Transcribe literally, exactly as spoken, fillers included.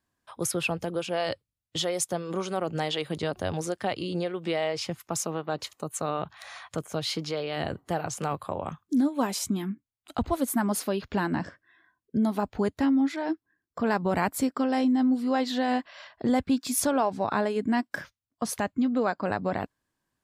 usłyszą tego, że, że jestem różnorodna, jeżeli chodzi o tę muzykę i nie lubię się wpasowywać w to, co, to, co się dzieje teraz naokoło. No właśnie. Opowiedz nam o swoich planach. Nowa płyta może? Kolaboracje kolejne? Mówiłaś, że lepiej ci solowo, ale jednak ostatnio była kolaboracja.